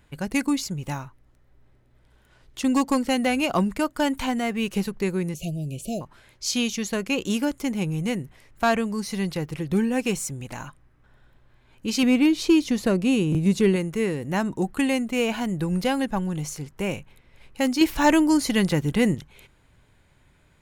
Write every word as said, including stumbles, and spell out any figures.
가 되고 있습니다. 중국 공산당의 엄격한 탄압이 계속되고 있는 상황에서 시 주석의 이 같은 행위는 파룬궁 수련자들을 놀라게 했습니다. 이십일 일 시 주석이 뉴질랜드 남 오클랜드의 한 농장을 방문했을 때 현지 파룬궁 수련자들은